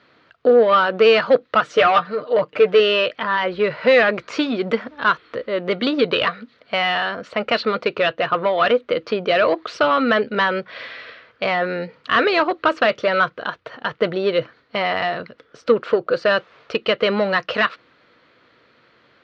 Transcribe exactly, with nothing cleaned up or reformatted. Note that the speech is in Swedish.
Och det hoppas jag, och det är ju hög tid att det blir det. Eh, sen kanske man tycker att det har varit det tidigare också, men, men, eh, nej, men jag hoppas verkligen att, att, att det blir eh, stort fokus. Jag tycker att det är många krafter